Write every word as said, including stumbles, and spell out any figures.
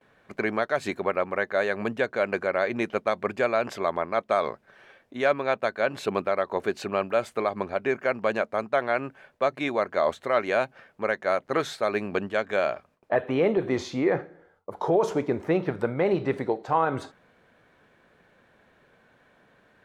Terima kasih kepada mereka yang menjaga negara ini tetap berjalan selama Natal. Ia mengatakan sementara covid sembilan belas telah menghadirkan banyak tantangan bagi warga Australia, mereka terus saling menjaga. At the end of this year, of course we can think of the many difficult times